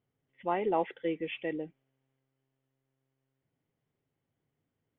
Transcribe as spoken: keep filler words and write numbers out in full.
zwei Laufdrehgestelle.